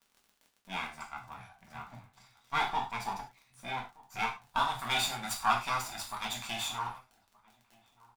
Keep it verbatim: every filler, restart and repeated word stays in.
Yeah, exactly. Exactly. All right, cool. Thanks, Walter. See ya. See ya. All information in this podcast is for educational